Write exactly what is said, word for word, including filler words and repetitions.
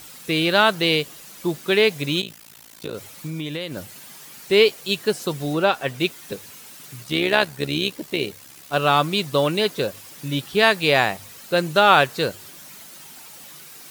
तेरां दे टुकड़े ग्रीक च मिले न ते इक सबूरा एडिक्ट जेह्ड़ा ग्रीक ते अरामी दौनें च लिखेआ गेआ ऐ कंधार च